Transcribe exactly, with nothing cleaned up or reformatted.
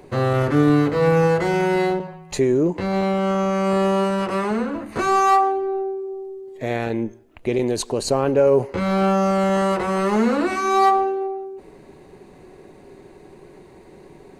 two, and getting this glissando.